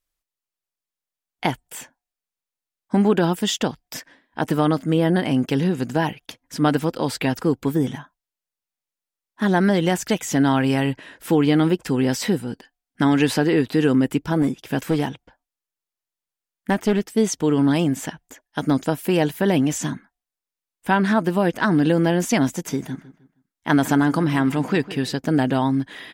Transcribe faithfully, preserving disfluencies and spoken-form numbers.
ett. Hon borde ha förstått att det var något mer än en enkel huvudvärk som hade fått Oscar att gå upp och vila. Alla möjliga skräckscenarier for genom Victorias huvud när hon rusade ut ur rummet i panik för att få hjälp. Naturligtvis borde hon ha insett att något var fel för länge sedan. För han hade varit annorlunda den senaste tiden. Ända sedan han kom hem från sjukhuset den där dagen